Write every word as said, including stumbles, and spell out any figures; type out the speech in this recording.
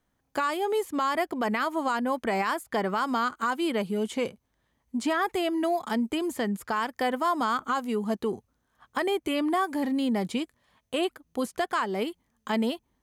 કાયમી સ્મારક બનાવવાનો પ્રયાસ કરવામાં આવી રહ્યો છે, જ્યાં તેમનું અંતિમ સંસ્કાર કરવામાં આવ્યું હતું અને તેમના ઘરની નજીક એક પુસ્તકાલય અને